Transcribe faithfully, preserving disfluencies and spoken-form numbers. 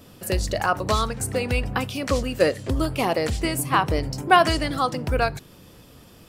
Message to Applebaum exclaiming, "I can't believe it. Look at it. This happened," rather than halting production.